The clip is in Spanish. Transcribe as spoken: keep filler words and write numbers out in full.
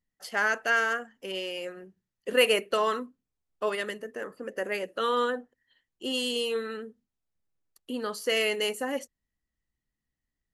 bachata, em, reggaetón, obviamente tenemos que meter reggaetón, y, y no sé, en esas